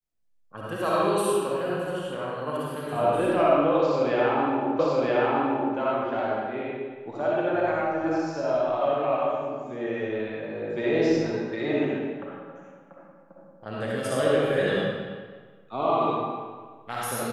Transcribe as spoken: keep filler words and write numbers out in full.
عديت على الأقصر، طب جامد فشخ يا عم، رحت فين في عديت الأقصر؟ على الأقصر يا عم وبتاع ومش عارف ايه. وخلي بالك عندي ناس آه، قرايب اعرفهم في في اسنا في قنا. عندك ناس قرايبك في هنا؟ اه. أحسن